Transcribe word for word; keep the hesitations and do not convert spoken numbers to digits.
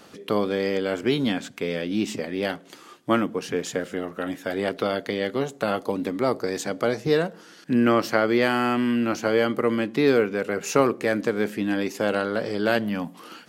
Esto de las viñas, que allí se haría, bueno, pues se, se reorganizaría toda aquella cosa, estaba contemplado que desapareciera. Nos habían, nos habían prometido desde Repsol que antes de finalizar el año